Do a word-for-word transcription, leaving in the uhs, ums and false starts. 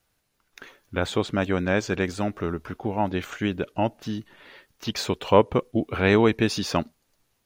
La sauce mayonnaise est l'exemple le plus courant des fluides anti-thixotropes ou rhéoépaississants.